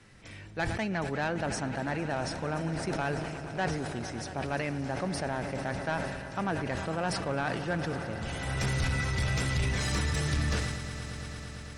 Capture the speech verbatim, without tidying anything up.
L'acte inaugural del centenari de l'Escola Municipal d'Arts i Oficis. Parlarem de com serà aquest acte amb el director de l'escola, Joan Jorquer.